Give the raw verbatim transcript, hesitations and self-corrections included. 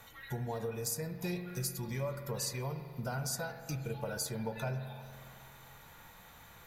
Como adolescente estudió actuación, danza y preparación vocal.